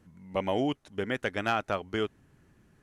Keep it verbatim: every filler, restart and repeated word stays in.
במהות, באמת הגנה אתה הרבה יותר